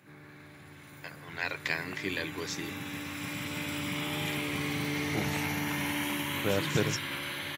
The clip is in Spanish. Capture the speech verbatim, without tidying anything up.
Un arcángel, algo así. Uf, fue áspero.